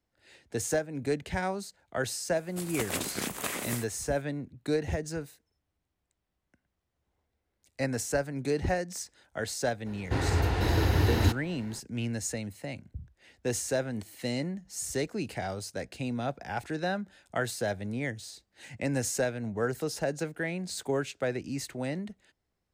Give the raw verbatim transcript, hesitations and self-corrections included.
The seven good cows are seven years, and the seven good heads of and the seven good heads are seven years. The dreams mean the same thing. The seven thin, sickly cows that came up after them are seven years, and the seven worthless heads of grain scorched by the east wind